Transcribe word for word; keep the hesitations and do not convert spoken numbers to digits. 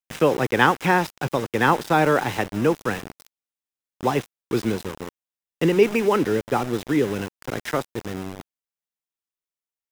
I felt like an outcast. I felt like an outsider. I had no friends. Life was miserable. And it made me wonder if God was real and could I trust him anymore.